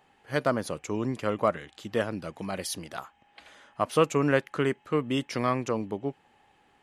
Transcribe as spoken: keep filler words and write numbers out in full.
회담에서 좋은 결과를 기대한다고 말했습니다. 앞서 존 래틀리프 미 중앙정보국